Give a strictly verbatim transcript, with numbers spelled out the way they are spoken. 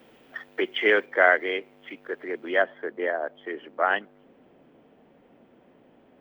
pe cel care și că trebuia să dea acești bani